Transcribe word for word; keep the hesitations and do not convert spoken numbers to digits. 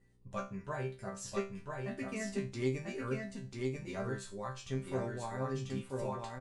Button Bright got a stick, Button Bright and began to dig in the earth. Began to dig in the others watched him for a while in deep thought.